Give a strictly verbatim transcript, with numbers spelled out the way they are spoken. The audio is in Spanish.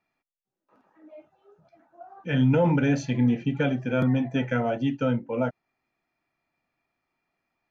El nombre significa literalmente "caballito" en polaco.